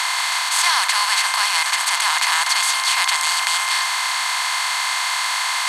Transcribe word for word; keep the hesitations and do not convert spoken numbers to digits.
西澳洲卫生官员正在调查最新确诊的一名